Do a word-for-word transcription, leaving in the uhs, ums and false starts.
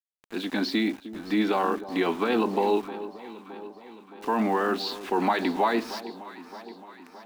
As you can see, these are the available firmwares for my device.